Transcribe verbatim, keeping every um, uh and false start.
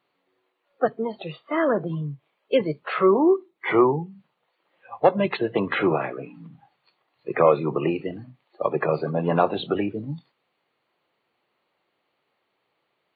But, Mister Saladin, is it true? True? What makes the thing true, Irene? Because you believe in it? Or because a million others believe in it?